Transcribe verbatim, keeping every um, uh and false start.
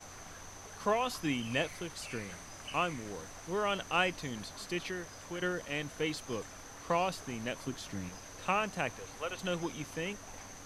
Across the Netflix stream, I'm Ward. We're on iTunes, Stitcher, Twitter, and Facebook. Cross the Netflix stream. Contact us. Let us know what you think.